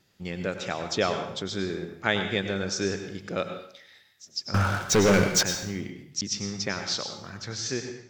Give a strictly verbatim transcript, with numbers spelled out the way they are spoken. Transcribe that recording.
年的调教，就是拍影片真的是一个，呃，这个成语激情驾手嘛，就是